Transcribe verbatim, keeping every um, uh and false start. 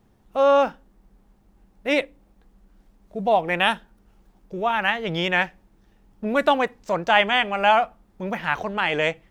เออนี่กูบอกเลยนะกูว่านะอย่างนี้นะมึงไม่ต้องไปสนใจแม่งมันแล้วมึงไปหาคนใหม่เลย